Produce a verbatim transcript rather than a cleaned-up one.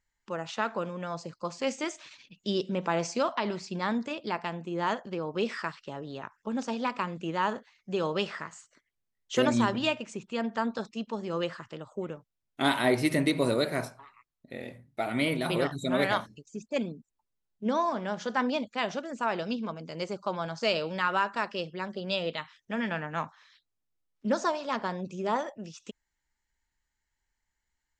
por allá con unos escoceses y me pareció alucinante la cantidad de ovejas que había. Vos no sabés la cantidad de ovejas. Yo no sabía que existían tantos tipos de ovejas, te lo juro. Ah, ¿existen tipos de ovejas? Eh, para mí las Pero, ovejas son no, no, ovejas. no, existen. No, no, yo también, claro, yo pensaba lo mismo, ¿me entendés? Es como, no sé, una vaca que es blanca y negra. No, no, no, no, no. No sabés la cantidad distinta